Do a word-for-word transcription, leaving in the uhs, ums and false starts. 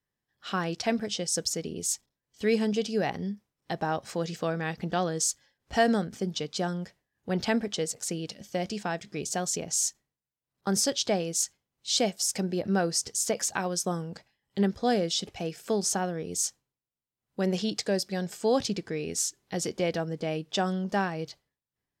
High temperature subsidies, three hundred yuan, about forty-four American dollars, per month in Zhejiang, when temperatures exceed thirty-five degrees Celsius. On such days, shifts can be at most six hours long, and employers should pay full salaries. When the heat goes beyond forty degrees, as it did on the day Zhang died,